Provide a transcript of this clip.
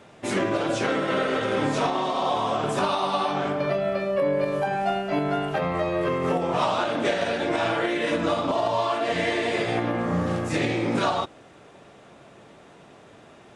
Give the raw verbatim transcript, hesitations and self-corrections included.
To the church on time, for I'm getting married in the morning. Ding dong.